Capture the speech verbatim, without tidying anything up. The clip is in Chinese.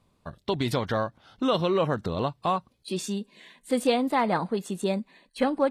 都别较真儿，乐呵乐呵得了啊。据悉，此前在两会期间，全国